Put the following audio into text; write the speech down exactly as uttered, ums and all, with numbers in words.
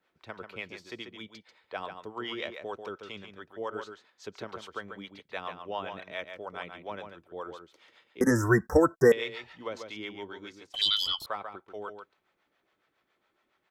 September Kansas City wheat down three at four thirteen and three quarters. September spring wheat down one at four ninety-one and three quarters. It is report day. U S D A will release its crop report